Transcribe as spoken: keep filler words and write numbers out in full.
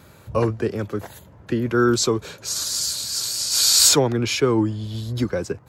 of the amphitheater. So, so I'm gonna show you guys it.